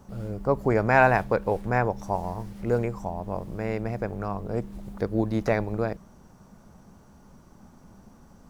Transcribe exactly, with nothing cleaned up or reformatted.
เออก็คุยกับแม่แล้วแหละเปิดอกแม่บอกขอเรื่องนี้ขอบอกไม่ไม่ให้ไปเมืองนอกเอ้ยแต่กูดีใจกับมึงด้วย